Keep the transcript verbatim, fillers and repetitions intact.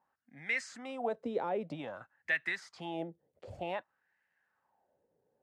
Miss me with the idea that this team can't